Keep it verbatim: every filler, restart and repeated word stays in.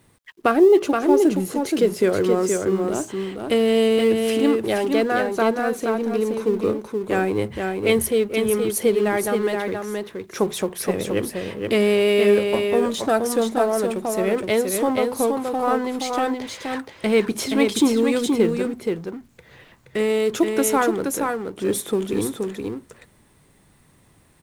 Ben de çok ben fazla de çok dizi fazla tüketiyorum, tüketiyorum aslında. aslında. Ee, ee, film yani film, genel yani zaten genel sevdiğim bilim kurgu. kurgu. Yani, yani en sevdiğim, en sevdiğim serilerden, serilerden Matrix. Matrix. Çok çok severim. Çok, çok severim. Ee, ee, onun dışında aksiyon falan da çok falan severim. Çok en son da korku falan demişken, demişken e, bitirmek e, için Yu'yu bitirdim. bitirdim. Ee, çok da sarmadı. Çok da sarmadı. Dürüst olayım.